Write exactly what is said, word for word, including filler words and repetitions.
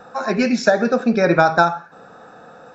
E via di seguito finché è arrivata